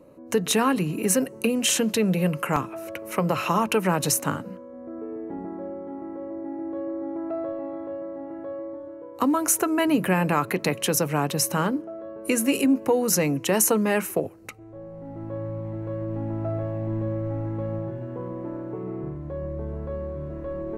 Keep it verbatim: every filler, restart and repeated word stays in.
The jali is an ancient Indian craft from the heart of Rajasthan. Amongst the many grand architectures of Rajasthan is the imposing Jaisalmer Fort.